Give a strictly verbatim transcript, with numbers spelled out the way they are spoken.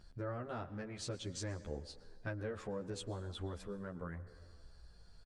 There are not many such examples, and therefore this one is worth remembering.